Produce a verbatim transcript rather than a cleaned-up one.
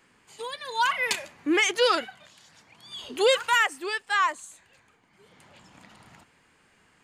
Go in the water. Dude, do it fast. Do it fast.